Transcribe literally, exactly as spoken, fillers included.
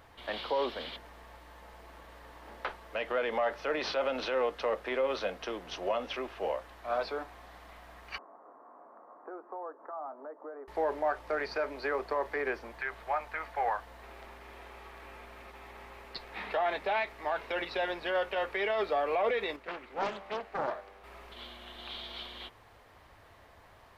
and closing. Make ready, Mark. thirty-seven zero torpedoes in tubes one through four. Aye, sir. Two forward con. Make ready for Mark thirty-seven zero torpedoes in tubes one through four. Con attack. Mark thirty-seven zero torpedoes are loaded in tubes one through four.